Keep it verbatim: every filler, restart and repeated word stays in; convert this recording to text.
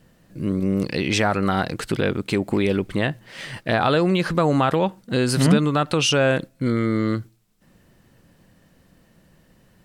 ziarna, które kiełkuje lub nie. Ale u mnie chyba umarło ze względu hmm. na to, że